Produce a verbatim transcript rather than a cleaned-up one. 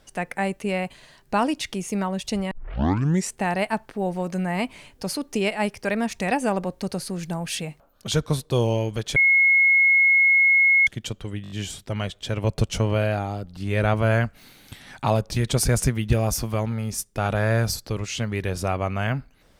tak aj tie paličky si mal ešte nejaké staré a pôvodné. To sú tie aj, ktoré máš teraz, alebo toto sú už novšie? Všetko sú to väčšie, čo tu vidíš, sú tam aj červotočové a dieravé. Ale tie, čo si asi videla, sú veľmi staré, sú to ručne vyrezávané.